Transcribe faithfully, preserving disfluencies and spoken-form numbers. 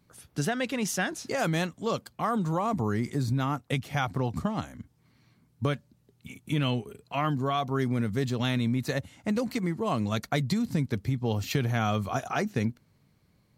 Does that make any sense? Yeah, man. Look, armed robbery is not a capital crime. But, you know, armed robbery when a vigilante meets... And don't get me wrong. Like, I do think that people should have... I, I think